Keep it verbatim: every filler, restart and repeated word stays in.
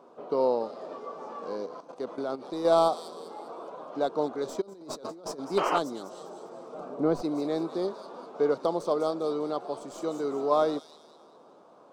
eh, que plantea la concreción de iniciativas en diez años. No es inminente, pero estamos hablando de una posición de Uruguay